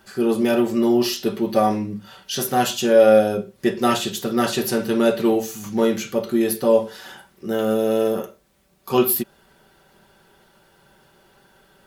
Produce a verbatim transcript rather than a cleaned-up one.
rozmiarów nóż typu tam szesnaście, piętnaście, czternaście centymetrów. W moim przypadku jest to e, Cold Steel.